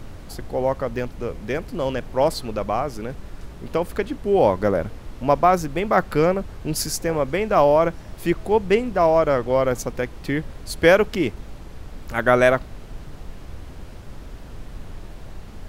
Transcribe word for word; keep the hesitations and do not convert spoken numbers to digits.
Você coloca dentro, da, dentro não, né? Próximo da base, né? Então fica de boa, ó, galera. Uma base bem bacana, um sistema bem da hora. Ficou bem da hora agora essa Tech Tier. Espero que a galera